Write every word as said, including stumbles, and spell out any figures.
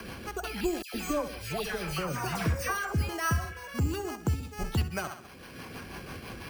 Pour kidnap.